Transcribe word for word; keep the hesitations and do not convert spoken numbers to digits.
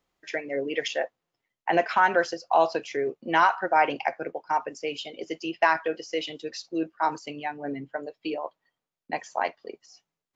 nurturing their leadership. And the converse is also true. Not providing equitable compensation is a de facto decision to exclude promising young women from the field. Next slide, please.